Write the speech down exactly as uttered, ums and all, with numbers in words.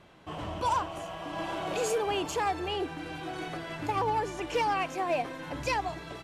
Boss! You see the way he charged me? That horse is a killer, I tell you. A devil!